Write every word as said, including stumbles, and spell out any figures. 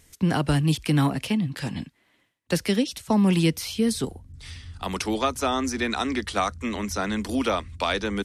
aber nicht genau erkennen können. Das Gericht formuliert hier so: Am Motorrad sahen sie den Angeklagten und seinen Bruder, beide mit